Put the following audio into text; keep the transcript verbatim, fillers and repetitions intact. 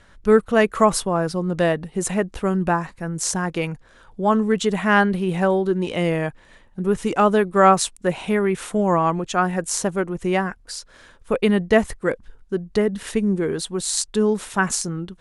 Burke lay crosswise on the bed, his head thrown back and sagging. One rigid hand he held in the air, and with the other grasped the hairy forearm which I had severed with the axe, for in a death grip the dead fingers were still fastened